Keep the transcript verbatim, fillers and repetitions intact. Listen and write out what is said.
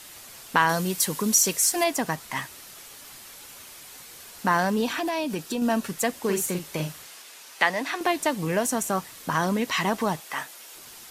마음이 조금씩 순해져 갔다. 마음이 하나의 느낌만 붙잡고 있을 때 나는 한 발짝 물러서서 마음을 바라보았다.